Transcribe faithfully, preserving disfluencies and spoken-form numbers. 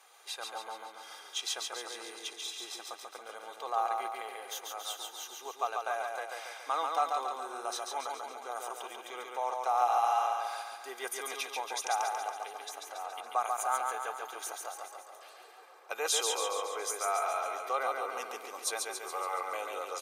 Siamo, ci siamo presi, ci, ci siamo fatti prendere molto larghi che su, una, su, su due palle aperte, ma non tanto la seconda, che comunque era frutto di un tiro in porta, deviazione circonstante, la prima è stata imbarazzante dal punto di vista statistico. Adesso questa vittoria naturalmente è vincente, si dovrà al meglio